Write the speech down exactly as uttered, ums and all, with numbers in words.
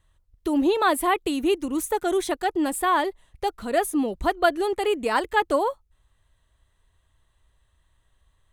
तुम्ही माझा टीव्ही दुरुस्त करू शकत नसाल तर खरंच मोफत बदलून तरी द्याल का तो?